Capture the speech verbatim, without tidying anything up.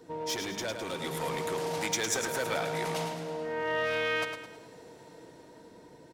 Sceneggiato radiofonico di Cesare Ferrario.